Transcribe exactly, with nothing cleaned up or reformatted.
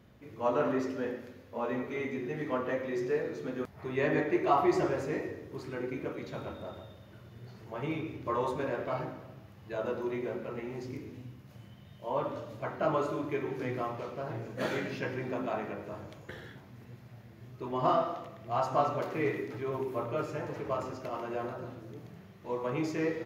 Collar list में और इनके जितने भी कॉन्टैक्ट लिस्ट है उसमें जो, तो यह व्यक्ति काफ़ी समय से उस लड़की का पीछा करता था, वहीं पड़ोस में रहता है, ज़्यादा दूरी घर पर नहीं है इसकी, और भट्टा मजदूर के रूप में काम करता है, एक शटरिंग का कार्य करता है। तो वहाँ आसपास भट्टे जो वर्कर्स हैं उनके पास इसका आना जाना था और वहीं से